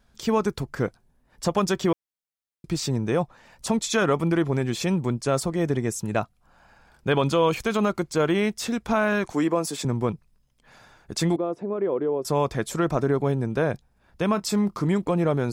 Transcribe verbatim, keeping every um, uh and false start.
키워드 토크. 첫 번째 키워드 피싱인데요. 청취자 여러분들이 보내주신 문자 소개해드리겠습니다. 네, 먼저 휴대전화 끝자리 칠팔구이 번 쓰시는 분. 친구가 생활이 어려워서 대출을 받으려고 했는데 때마침 금융권이라면서